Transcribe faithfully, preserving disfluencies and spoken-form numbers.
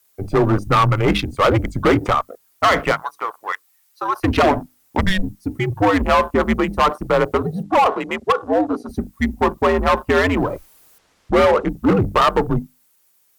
until this nomination. So I think it's a great topic. All right, John, let's go for it. So listen, John, I mean, Supreme Court in healthcare, everybody talks about it, but just broadly, I mean, what role does the Supreme Court play in healthcare anyway? Well, it really probably